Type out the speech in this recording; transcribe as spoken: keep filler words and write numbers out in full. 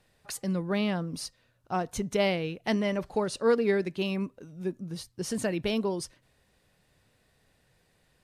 and the Rams uh, today. And then, of course, earlier the game, the, the, the Cincinnati Bengals